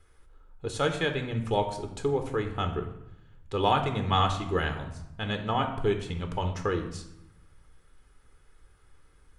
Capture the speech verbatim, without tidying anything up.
Associating in flocks of two or three hundred, delighting in marshy grounds, and at night perching upon trees.